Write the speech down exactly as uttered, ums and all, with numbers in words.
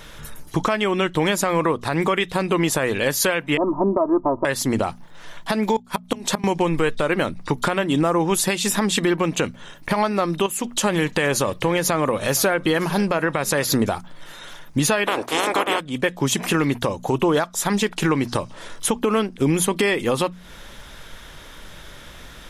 북한이 오늘 동해상으로 단거리 탄도미사일 에스알비엠 한 발을 발사했습니다. 한국합동참모본부에 따르면 북한은 이날 오후 세 시 삼십일 분쯤 평안남도 숙천 일대에서 동해상으로 에스알비엠 한 발을 발사했습니다. 미사일은 비행거리 약 이백구십 킬로미터, 고도 약 삼십 킬로미터, 속도는 음속의 여섯